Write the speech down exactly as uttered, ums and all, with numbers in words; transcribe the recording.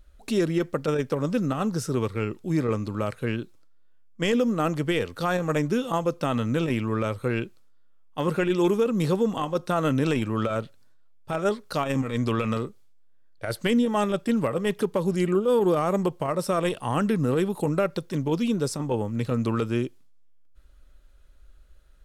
தூக்கி எறியப்பட்டதைத் தொடர்ந்து நான்கு சிறுவர்கள் உயிரிழந்துள்ளார்கள். மேலும் நான்கு பேர் காயமடைந்து ஆபத்தான நிலையில் உள்ளார்கள். அவர்களில் ஒருவர் மிகவும் ஆபத்தான நிலையில் உள்ளார். பலர் காயமடைந்துள்ளனர். டாஸ்மேனிய மாநிலத்தின் வடமேற்கு பகுதியில் உள்ள ஒரு ஆரம்ப பாடசாலை ஆண்டு நிறைவு கொண்டாட்டத்தின் போது இந்த சம்பவம் நிகழ்ந்துள்ளது.